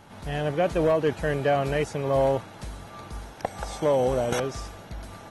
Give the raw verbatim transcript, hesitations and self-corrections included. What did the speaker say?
And I've got the welder turned down nice and low, slow that is.